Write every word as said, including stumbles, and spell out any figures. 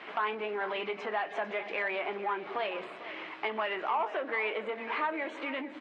finding related to that subject area in one place. And what is also great is if you have your students